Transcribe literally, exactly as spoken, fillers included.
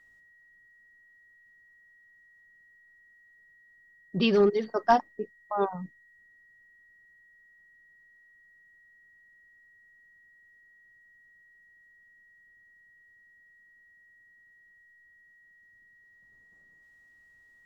¿De dónde tocaste? Ah,